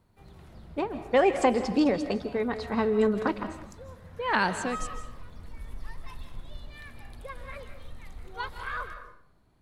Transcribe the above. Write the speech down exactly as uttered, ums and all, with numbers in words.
Yeah, really excited to be here. Thank you very much for having me on the podcast. Yeah, so excited.